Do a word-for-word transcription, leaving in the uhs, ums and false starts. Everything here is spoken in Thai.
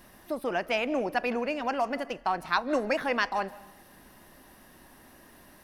สุดๆแล้วเจ๊หนูจะไปรู้ได้ไงว่ารถมันจะติดตอนเช้าหนูไม่เคยมาตอน